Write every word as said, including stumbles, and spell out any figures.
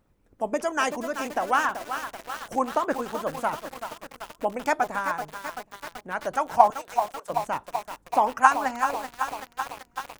ผมเป็นเจ้านายคุณก็จริงแต่ว่าคุณต้องไปคุยคุณสมศักดิ์ผมเป็นแค่ประธานนะแต่เจ้าของต้องขอคุณสมศักดิ์สองครั้งแล้ว